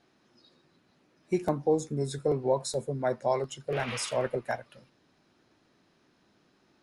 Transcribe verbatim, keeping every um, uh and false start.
He composed musical works of a mythological and historical character.